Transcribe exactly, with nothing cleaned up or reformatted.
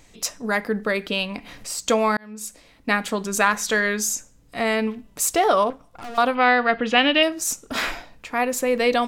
record-breaking storms, natural disasters, and still, a lot of our representatives try to say they don't